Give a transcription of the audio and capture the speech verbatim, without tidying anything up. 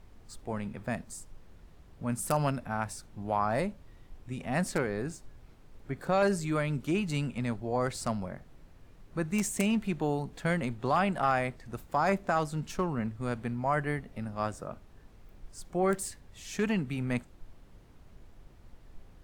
sporting events. When someone asks why, the answer is because you are engaging in a war somewhere. But these same people turn a blind eye to the five thousand children who have been martyred in Gaza. Sports shouldn't be mixed